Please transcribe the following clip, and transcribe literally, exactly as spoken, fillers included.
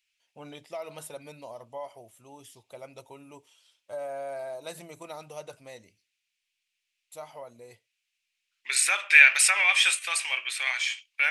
وانه يطلع له مثلا منه ارباح وفلوس والكلام ده كله. آه لازم يكون عنده هدف مالي. صح ولا ايه؟ بالظبط يعني، بس انا ما بعرفش استثمر بصراحه،